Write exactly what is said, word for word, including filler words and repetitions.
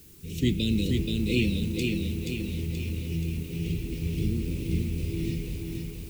Free bundle, free bundle, Aeon, Aeon, Aeon.